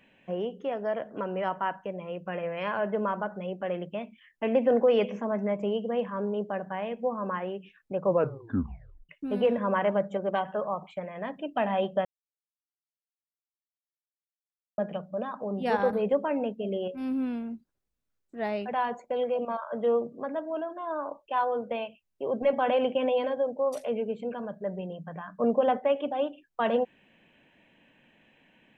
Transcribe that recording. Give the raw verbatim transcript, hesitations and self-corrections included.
भाई कि अगर मम्मी पापा आपके नहीं पढ़े हुए हैं और जो माँ बाप नहीं पढ़े लिखे हैं, एटलीस्ट उनको ये तो समझना चाहिए कि भाई हम नहीं पढ़ पाए वो हमारी, देखो बच्चों, लेकिन हम्म। हमारे बच्चों के पास तो ऑप्शन है ना कि पढ़ाई कर मत रखो ना, उनको या। तो भेजो पढ़ने के लिए। हम्म। राइट। बट आजकल के माँ जो, मतलब वो लोग ना, क्या बोलते हैं कि उतने पढ़े लिखे नहीं है ना, तो उनको एजुकेशन का मतलब भी नहीं पता। उनको लगता है कि भाई पढ़ेंगे